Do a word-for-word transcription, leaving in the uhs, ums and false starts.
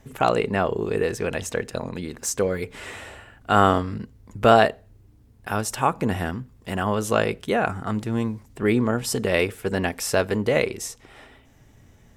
You probably know who it is when I start telling you the story. Um, but I was talking to him, and I was like, yeah, I'm doing three Murphs a day for the next seven days.